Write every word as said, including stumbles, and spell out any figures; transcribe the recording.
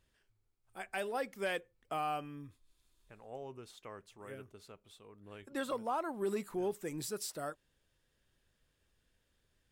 I, I like that. Um, and all of this starts right yeah. at this episode. Like, there's a lot of really cool yeah. things that start.